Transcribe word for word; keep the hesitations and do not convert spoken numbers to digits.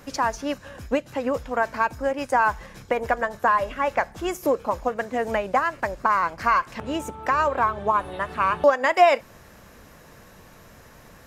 วิชาชีพวิทยุโทรทัศน์เพื่อที่จะเป็นกำลังใจให้กับที่สุดของคนบันเทิงในด้านต่างๆค่ะยี่สิบเก้ารางวัลนะคะส่วนณเดชน์